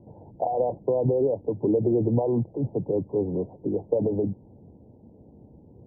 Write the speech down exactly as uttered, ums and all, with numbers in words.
Άρα αυτό αναιρεί αυτό που λέτε, γιατί μάλλον πείθεται ο κόσμος και γι' αυτό ανεβαίνει.